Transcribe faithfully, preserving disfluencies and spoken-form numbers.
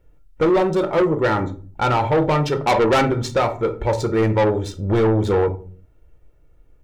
the London Overground, and a whole bunch of other random stuff that possibly involves wills or